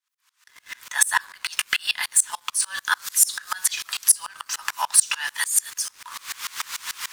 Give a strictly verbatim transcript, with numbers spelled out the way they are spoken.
Das Sachgebiet B eines Hauptzollamts kümmert sich um die Zoll- und Verbrauchssteuerfestsetzung.